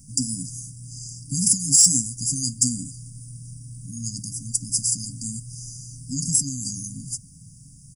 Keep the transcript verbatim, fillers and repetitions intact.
D. Not the C, I prefer D. I don't know the difference, but I prefer D. I prefer um,